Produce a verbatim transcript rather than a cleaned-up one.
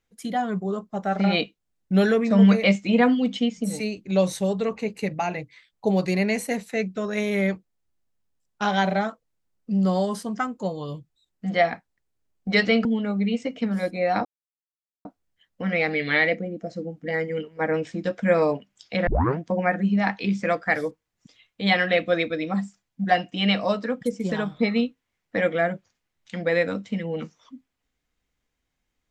Estiran, me puedo espatarrar. Sí, No es lo mismo son muy, que, estiran muchísimo. sí, los otros que es que, vale, como tienen ese efecto de agarrar, no son tan cómodos. Ya. Yo tengo unos grises que me lo he quedado. Bueno, y a mi hermana le pedí para su cumpleaños unos marroncitos, pero era un poco más rígida y se los cargó. Y ya no le he podido pedir más. En plan, tiene otros que sí se los Ya. pedí, pero claro, en vez de dos tiene uno.